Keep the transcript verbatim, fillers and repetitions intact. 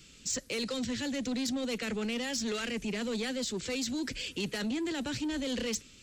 El concejal de turismo de Carboneras lo ha retirado ya de su Facebook y también de la página del restaurante.